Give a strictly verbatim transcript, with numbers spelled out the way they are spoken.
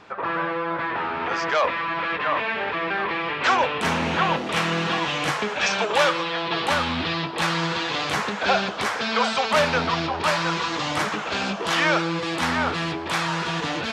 Let's go. Go. Go. Go. This forever. No surrender. No surrender. Yeah. Yeah.